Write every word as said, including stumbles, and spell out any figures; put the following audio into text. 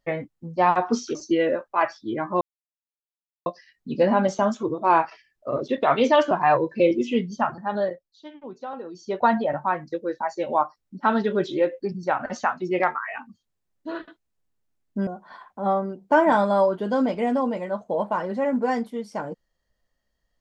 人人家不写些话题，然后你跟他们相处的话，呃，就表面相处还 OK，就是你想跟他们深入交流一些观点的话，你就会发现哇，他们就会直接跟你讲，那想这些干嘛呀？嗯嗯，当然了，我觉得每个人都有每个人的活法，有些人不愿意去想